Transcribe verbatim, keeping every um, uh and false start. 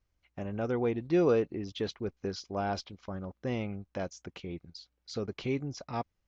And another way to do it is just with this last and final thing, that's the cadence. So the cadence op